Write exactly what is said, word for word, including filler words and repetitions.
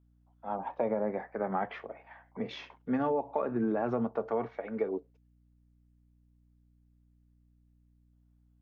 أنا محتاج أراجع كده معاك شوية. ماشي، مين هو القائد اللي هزم التتار في عين جالوت؟